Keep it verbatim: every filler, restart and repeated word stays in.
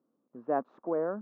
Is that square?